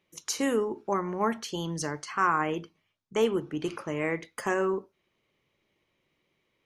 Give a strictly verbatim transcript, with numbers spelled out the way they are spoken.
If two or more teams are tied, they would be declared co